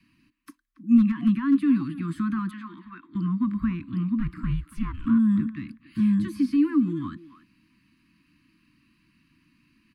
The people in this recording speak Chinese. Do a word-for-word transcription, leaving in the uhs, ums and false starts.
你刚你刚刚就有有说到，就是我会我们会不会我们会不会推荐嘛，嗯、对不对？嗯，就其实因为我。